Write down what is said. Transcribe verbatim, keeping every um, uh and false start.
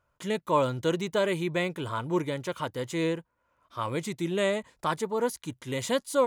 इतलें कळंतर दिता रे ही बँक ल्हान भुरग्यांच्या खात्याचेर. हांवें चिंतिल्लें ताचेपरस कितलेशेंच चड!